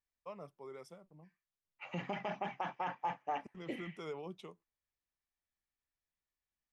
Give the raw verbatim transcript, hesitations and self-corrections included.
Donas podría ser, ¿no? De frente de bocho.